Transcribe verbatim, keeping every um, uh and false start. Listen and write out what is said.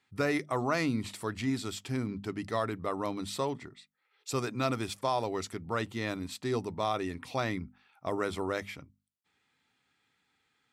They arranged for Jesus' tomb to be guarded by Roman soldiers so that none of his followers could break in and steal the body and claim a resurrection.